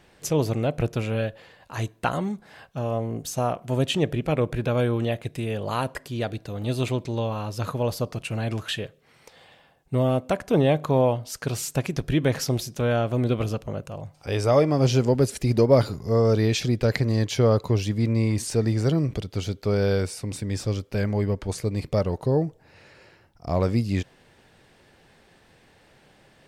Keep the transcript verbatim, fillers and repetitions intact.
celozrné, pretože aj tam um, sa vo väčšine prípadov pridávajú nejaké tie látky, aby to nezožltlo a zachovalo sa to čo najdlhšie. No a takto nejako skrz takýto príbeh som si to ja veľmi dobre zapamätal. A je zaujímavé, že vôbec v tých dobách e, riešili také niečo ako živiny z celých zrn, pretože to je, som si myslel, že témou iba posledných pár rokov. Ale vidíš,